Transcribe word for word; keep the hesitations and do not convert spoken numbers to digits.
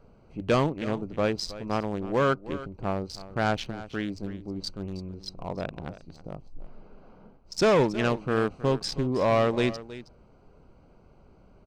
If you don't, you know, the device will not only work, it can cause crashing, freezing, blue screens, all that nasty stuff. So, you know, for folks who are lazy